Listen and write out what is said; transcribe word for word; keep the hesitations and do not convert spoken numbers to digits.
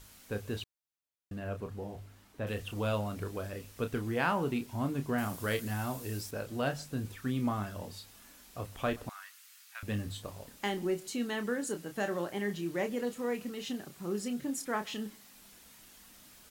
that this is inevitable, that it's well underway. But the reality on the ground right now is that less than three miles of pipeline have been installed. And with two members of the Federal Energy Regulatory Commission opposing construction,